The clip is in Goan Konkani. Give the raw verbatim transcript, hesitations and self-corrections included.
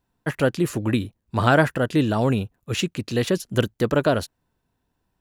महाराष्ट्रांतली फुगडी, महाराष्ट्रांतली लावणी अशीं कितलेशेच नृत्यप्रकार आसात.